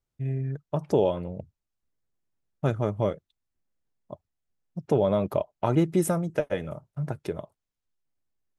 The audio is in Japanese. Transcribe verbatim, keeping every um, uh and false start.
えー、あとはあの、はいはいはい。あ、あとはなんか、揚げピザみたいな、なんだっけな。